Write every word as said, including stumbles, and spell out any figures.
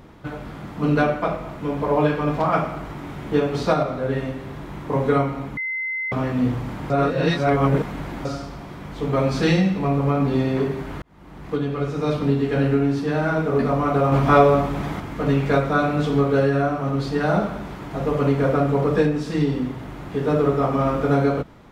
mendapat memperoleh manfaat yang besar dari program ini. Saya sumbangsi teman-teman di Universitas Pendidikan Indonesia, terutama dalam hal peningkatan sumber daya manusia atau peningkatan kompetensi kita, terutama tenaga pendidik.